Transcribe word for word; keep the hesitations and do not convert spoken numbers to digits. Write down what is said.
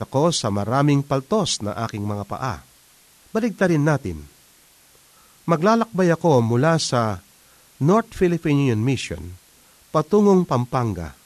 ako sa maraming paltos na aking mga paa. Baligtarin natin. Maglalakbay ako mula sa North Philippine Union Mission patungong Pampanga.